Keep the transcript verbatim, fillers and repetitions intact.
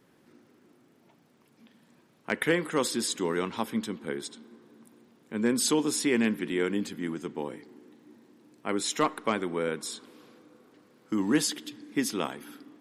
I came across this story on Huffington Post and then saw the C N N video and interview with the boy. I was struck by the words, "who risked his life